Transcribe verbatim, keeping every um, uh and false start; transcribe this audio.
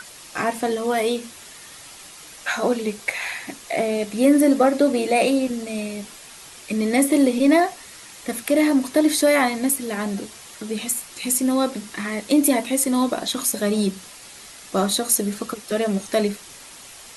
عارفة اللي هو ايه، هقولك. آه بينزل برضو بيلاقي ان ان الناس اللي هنا تفكيرها مختلف شوية عن الناس اللي عنده، فبيحس تحسي ان هو بيبقى، انتي هتحسي ان هو بقى شخص غريب، بقى شخص بيفكر بطريقة مختلفة.